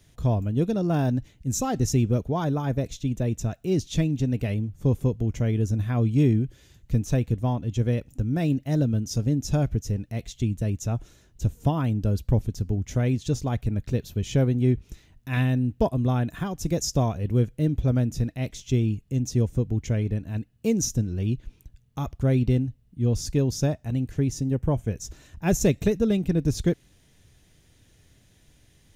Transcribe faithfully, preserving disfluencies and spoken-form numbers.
com, and you're going to learn inside this ebook why live X G data is changing the game for football traders and how you can take advantage of it, the main elements of interpreting X G data to find those profitable trades, just like in the clips we're showing you, and bottom line, how to get started with implementing X G into your football trading and instantly upgrading your skill set and increasing your profits. As said, click the link in the description.